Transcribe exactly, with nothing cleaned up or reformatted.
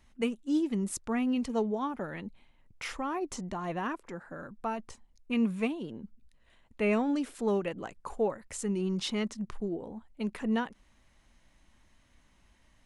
They even sprang into the water and tried to dive after her, but in vain. They only floated like corks in the enchanted pool and could not